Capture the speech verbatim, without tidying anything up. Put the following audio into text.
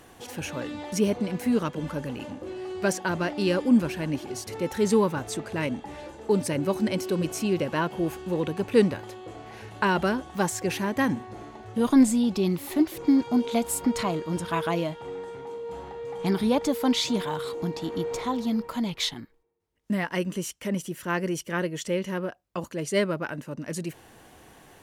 nicht verschollen. Sie hätten im Führerbunker gelegen. Was aber eher unwahrscheinlich ist, der Tresor war zu klein und sein Wochenenddomizil, der Berghof, wurde geplündert. Aber was geschah dann? Hören Sie den fünften und letzten Teil unserer Reihe. Henriette von Schirach und die Italian Connection. Naja, eigentlich kann ich die Frage, die ich gerade gestellt habe, auch gleich selber beantworten. Also die